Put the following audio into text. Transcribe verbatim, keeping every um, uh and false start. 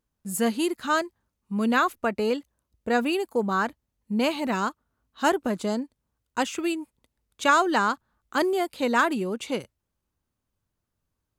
ઝહીરખાન, મુનાફ પટેલ, પ્રવીણ કુમાર, નેહરા, હરભજન, અશ્વિન ચાવલા અન્ય ખેલાડીઓ છે.